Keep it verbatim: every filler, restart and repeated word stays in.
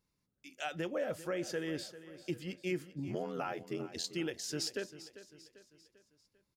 uh, the way I phrase it is, if you, if moonlighting still existed,